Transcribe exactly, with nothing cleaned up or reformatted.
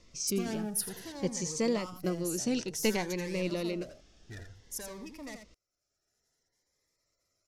süüa. Et siis selle nagu selgeks tegemine neil oli